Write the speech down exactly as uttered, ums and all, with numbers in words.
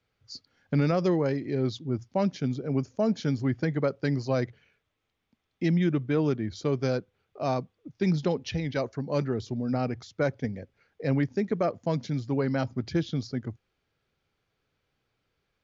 And another way is with functions. And with functions, we think about things like immutability, so that uh, things don't change out from under us when we're not expecting it. And we think about functions the way mathematicians think of